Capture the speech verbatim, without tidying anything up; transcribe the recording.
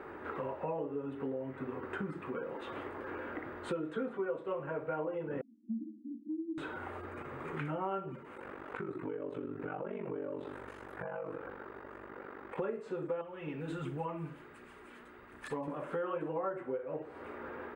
Uh, all of those belong to the toothed whales. So the toothed whales don't have baleen eggs. Non-toothed whales, or the baleen whales, have plates of baleen. This is one from a fairly large whale.